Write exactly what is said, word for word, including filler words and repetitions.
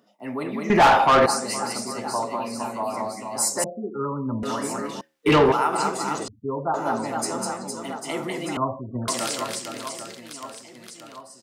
And when you do that hardest thing, something called aim, especially early in the morning, it allows you to just build that momentum, and everything else is going to start.